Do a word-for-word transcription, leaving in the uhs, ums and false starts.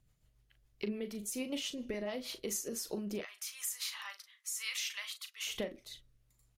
Im medizinischen Bereich ist es um die I T-Sicherheit sehr schlecht bestellt.